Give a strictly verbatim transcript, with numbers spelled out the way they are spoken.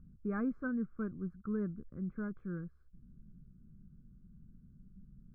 The ice underfoot was glib and treacherous.